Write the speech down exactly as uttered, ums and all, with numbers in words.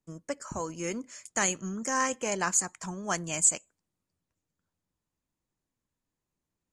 碧豪苑第五街嘅垃圾桶搵野食